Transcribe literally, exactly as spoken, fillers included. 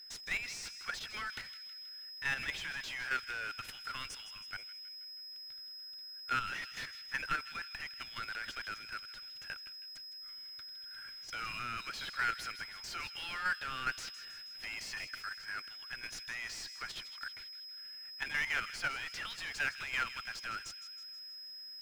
space, question mark, and make sure that you have the, the full console open. Uh, and I would pick the one that actually doesn't have a tooltip. So uh, let's just grab something else. So r dot vsync, for example, and then space, question mark. And there you go. So it tells you exactly uh, what this does.